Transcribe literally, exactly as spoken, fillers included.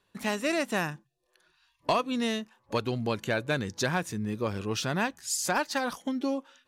منتظرتن. آبینه با دنبال کردن جهت نگاه روشنک سر چرخوند و